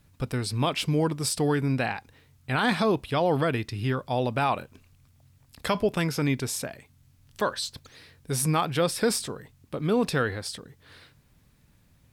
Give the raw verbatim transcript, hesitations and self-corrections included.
But there's much more to the story than that, and I hope y'all are ready to hear all about it. A couple things I need to say. First, this is not just history, but military history.